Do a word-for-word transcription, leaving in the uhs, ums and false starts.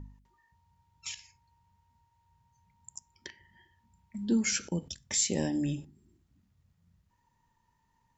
Душ от Xiaomi.